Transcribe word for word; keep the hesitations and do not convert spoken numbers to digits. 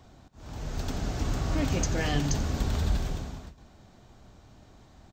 Cricket ground.